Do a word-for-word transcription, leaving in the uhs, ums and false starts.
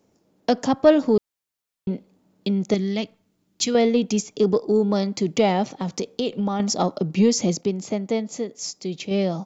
A couple who an intellectually disabled woman to death after eight months of abuse has been sentenced to jail.